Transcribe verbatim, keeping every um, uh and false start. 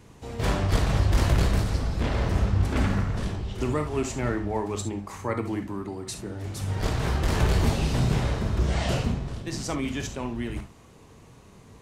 The Revolutionary War was an incredibly brutal experience. This is something you just don't really